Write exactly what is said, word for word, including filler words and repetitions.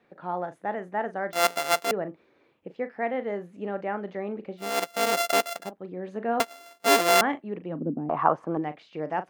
to call us. That is that is our job to help you. And if your credit is, you know, down the drain because you made a few mistakes a couple years ago, we want you to be able to buy a house in the next year. That's